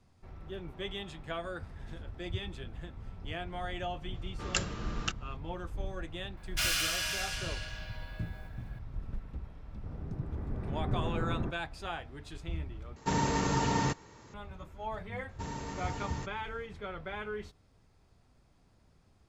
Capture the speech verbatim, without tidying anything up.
Getting big engine cover, big engine. Yanmar eight L V diesel engine, uh, motor forward again, two foot drive shaft. So you can walk all the way around the back side, which is handy. Okay. Under the floor here, got a couple batteries, got a battery.